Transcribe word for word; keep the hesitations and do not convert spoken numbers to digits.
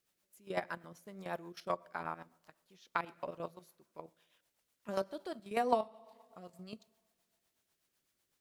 a nosenia rúšok a taktiež aj o rozostupov. Toto dielo